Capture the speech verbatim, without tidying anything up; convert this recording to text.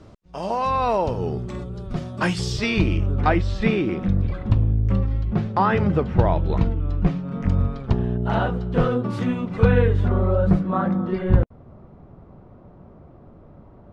Oh, I see, I see. I'm the problem. I've dug two graves for us, my dear.